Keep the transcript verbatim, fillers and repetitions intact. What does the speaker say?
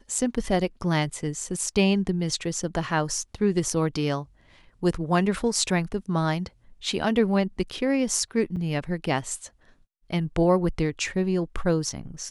sympathetic glances sustained the mistress of the house through this ordeal. With wonderful strength of mind, she underwent the curious scrutiny of her guests, and bore with their trivial prosings